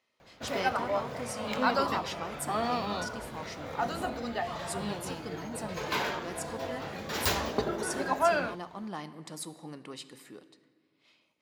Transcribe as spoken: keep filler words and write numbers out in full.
Später baute sie mit der Schweizer Armee die Forschung auf. So hat sie gemeinsam mit der Arbeitsgruppe zwei große nationale Online-Untersuchungen durchgeführt.